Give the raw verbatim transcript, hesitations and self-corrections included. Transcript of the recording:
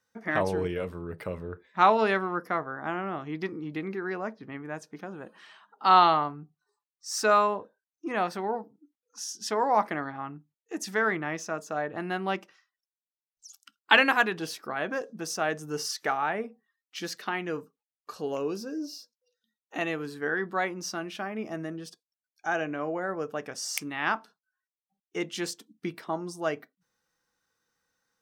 Parents How will are, he ever recover? How will he ever recover? I don't know. He didn't. He didn't get reelected. Maybe that's because of it. Um. So you know. So we're so we're walking around. It's very nice outside, and then like, I don't know how to describe it. Besides, the sky just kind of closes, and it was very bright and sunshiny, and then just out of nowhere with like a snap, it just becomes like